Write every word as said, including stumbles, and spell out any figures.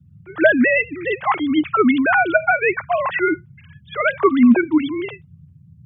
Planète mettant limite communale avec enjeu sur la commune de Bouligné.